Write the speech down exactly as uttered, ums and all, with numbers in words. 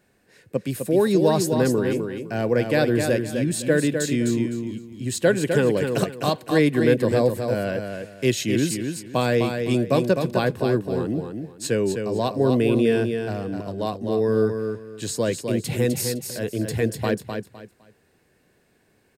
But before, but before you lost you the lost memory, memory uh, what I uh, gather is that, that you started, started to you started, started to kind of like, kind of like up, upgrade your mental health, health uh, issues, issues by, by being bumped, being bumped up to bipolar, bipolar one. So, so a lot more mania, mania um, um, a lot more just like, just like intense, intense, uh, intense bipolar.